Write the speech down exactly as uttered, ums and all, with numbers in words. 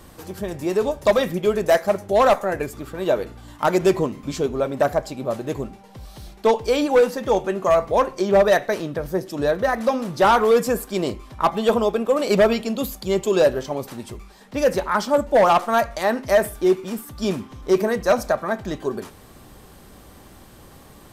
ডেসক্রিপশনে দিয়ে দেবো, তবে ভিডিওটি দেখার পর আপনারা ডেসক্রিপশনে যাবেন। আগে দেখুন বিষয়গুলো আমি দেখাচ্ছি কিভাবে। দেখুন, তো এই ওয়েবসাইটে ওপেন করার পর এইভাবে একটা ইন্টারফেস চলে আসবে, একদম যা রয়েছে স্ক্রিনে আপনি যখন ওপেন করবেন এইভাবেই কিন্তু স্ক্রিনে চলে আসবে সমস্ত কিছু, ঠিক আছে। আসার পর আপনারা N S A P scheme এখানে জাস্ট আপনারা ক্লিক করবেন।